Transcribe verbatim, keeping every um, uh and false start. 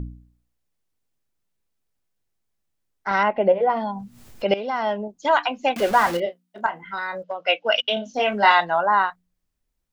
À, cái đấy là cái đấy là chắc là anh xem cái bản đấy là cái bản Hàn, còn cái của em xem là nó là